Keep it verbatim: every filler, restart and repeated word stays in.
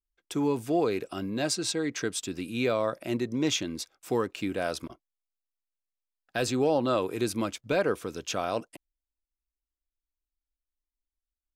to avoid unnecessary trips to the E R and admissions for acute asthma. As you all know, it is much better for the child